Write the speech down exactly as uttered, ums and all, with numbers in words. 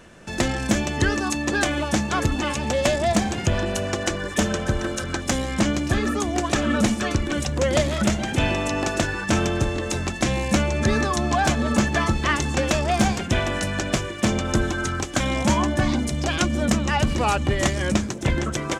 Dead.